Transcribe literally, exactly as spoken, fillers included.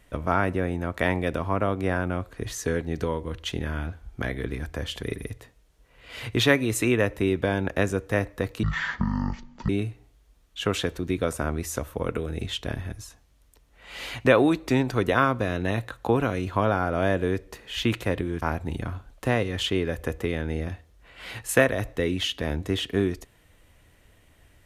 A vágyainak, enged a haragjának, és szörnyű dolgot csinál, megöli a testvérét. És egész életében ez a tette kísérti, sose tud igazán visszafordulni Istenhez. De úgy tűnt, hogy Ábelnek korai halála előtt sikerült várnia, teljes életet élnie. Szerette Istent és őt.